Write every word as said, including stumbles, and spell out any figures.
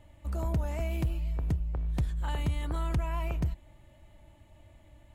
Go away, I am alright.